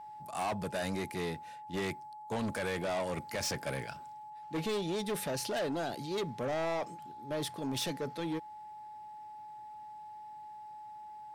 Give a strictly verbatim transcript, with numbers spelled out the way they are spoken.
آپ بتائیں گے کہ یہ کون کرے گا اور کیسے کرے گا؟ دیکھیں یہ جو فیصلہ ہے نا یہ بڑا، میں اس کو ہمیشہ کہتا ہوں یہ